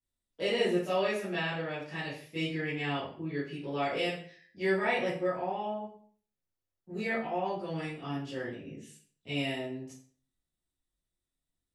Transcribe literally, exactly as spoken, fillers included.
It is, it's always a matter of kind of figuring out who your people are, and you're right, like, we're all we are all going on journeys, and